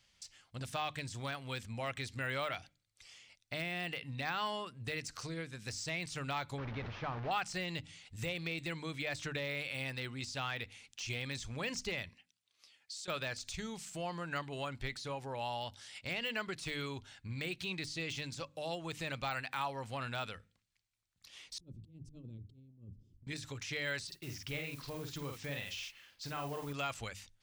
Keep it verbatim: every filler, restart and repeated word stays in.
when the Falcons went with Marcus Mariota. And now that it's clear that the Saints are not going to get Deshaun Watson, they made their move yesterday and they re-signed Jameis Winston. So that's two former number one picks overall and a number two making decisions all within about an hour of one another. So if you can't tell, that game of musical chairs is getting close to a finish. So now what are we left with?